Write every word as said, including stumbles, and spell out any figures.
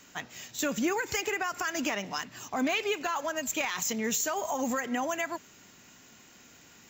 So if you were thinking about finally getting one, or maybe you've got one that's gas and you're so over it, no one ever